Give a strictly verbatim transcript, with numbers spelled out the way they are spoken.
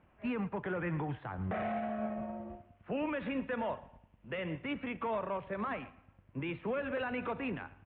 Tiempo que lo vengo usando. Fume sin temor. Dentífrico Rosemay. Disuelve la nicotina.